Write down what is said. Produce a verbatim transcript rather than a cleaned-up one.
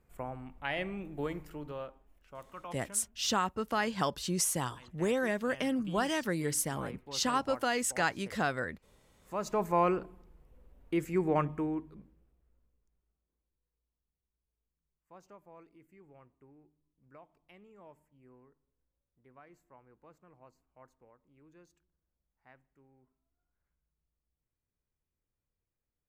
From I am going through the shortcut option. That's Shopify helps you sell wherever and whatever you're selling. Shopify's got you covered. First of all, if you want to First of all, if you want to block any of your device from your personal hotspot, you just have to